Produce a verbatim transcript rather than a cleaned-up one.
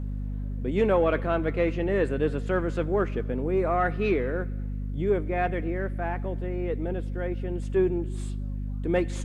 But you know what a convocation is. It is a service of worship, and we are here. You have gathered here, faculty, administration, students, to make